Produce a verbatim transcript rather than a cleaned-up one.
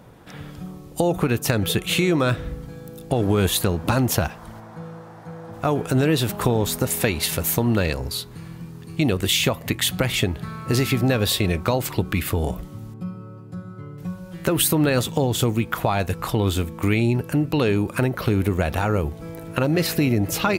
awkward attempts at humour, or worse still, banter. Oh, and there is of course the face for thumbnails. You know, the shocked expression, as if you've never seen a golf club before. Those thumbnails also require the colours of green and blue and include a red arrow, and a misleading title